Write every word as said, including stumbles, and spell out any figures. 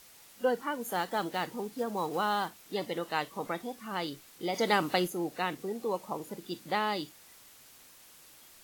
โดยภาคอุตสาหกรรมการท่องเที่ยวมองว่ายังเป็นโอกาสของประเทศไทยและจะนำไปสู่การฟื้นตัวของเศรษฐกิจได้